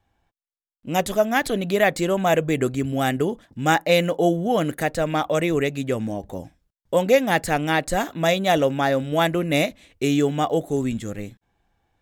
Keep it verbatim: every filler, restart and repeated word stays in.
Ng'ato ka ng'ato nigi ratiro mar bedo gi mwandu ma en owuon kata ma oriwre gi jomoko. Onge ng'ato ang'ata ma inyalo mayo mwandune e yo ma ok owinjore.